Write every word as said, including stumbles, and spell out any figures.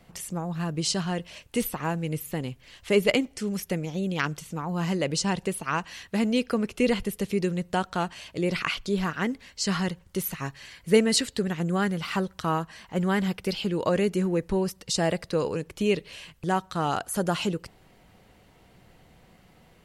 تسمعوها بشهر تسعة من السنة. فإذا أنتم مستمعيني عم تسمعوها هلأ بشهر تسعة، بهنيكم كتير رح تستفيدوا من الطاقة اللي رح أحكيها عن شهر تسعة. زي ما شفتوا من عنوان الحلقة، عنوانها كتير حلو أوريدي، هو بوست شاركته وكتير لاقى صدى حلو.